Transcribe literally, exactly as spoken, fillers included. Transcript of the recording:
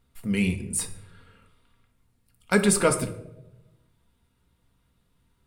means. I've discussed it